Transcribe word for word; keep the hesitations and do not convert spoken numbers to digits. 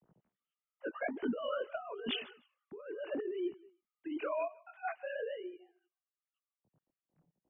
The principle established was enemy before affinity.